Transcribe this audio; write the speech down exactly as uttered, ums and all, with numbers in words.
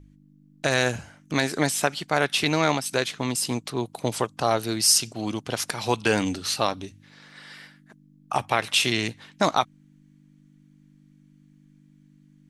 É, mas, mas sabe que Paraty não é uma cidade que eu me sinto confortável e seguro pra ficar rodando, sabe? A parte. Não, a-